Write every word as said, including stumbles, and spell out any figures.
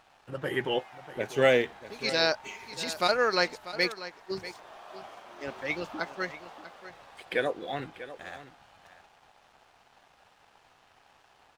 the bagel. That's right. That's I think right. He's, uh, is he better like make like make in a bagel factory? Get up one. Get up one.